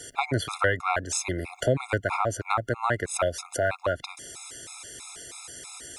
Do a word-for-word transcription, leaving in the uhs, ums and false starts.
I was very glad to see me. Told me that the house had not been like itself since I had left.